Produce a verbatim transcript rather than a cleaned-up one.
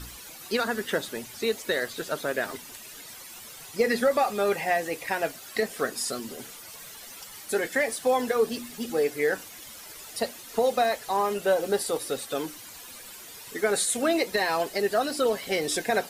You don't have to trust me. See, it's there. It's just upside down. Yeah, this robot mode has a kind of different symbol. So to transform to heat, heat wave here, t pull back on the, the missile system. You're going to swing it down, and it's on this little hinge, so kind of